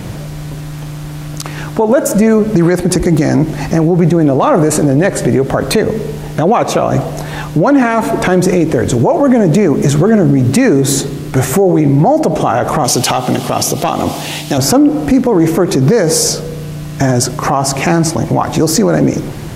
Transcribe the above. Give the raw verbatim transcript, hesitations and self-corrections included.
Well, let's do the arithmetic again, and we'll be doing a lot of this in the next video, part two. Now watch, Charlie. one half times eight thirds. What we're going to do is we're going to reduce before we multiply across the top and across the bottom. Now some people refer to this as cross-canceling. Watch, you'll see what I mean.